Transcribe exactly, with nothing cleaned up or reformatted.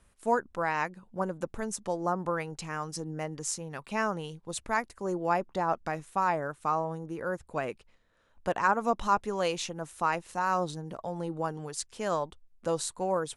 Fort Bragg, one of the principal lumbering towns in Mendocino County, was practically wiped out by fire following the earthquake. But out of a population of five thousand, only one was killed, though scores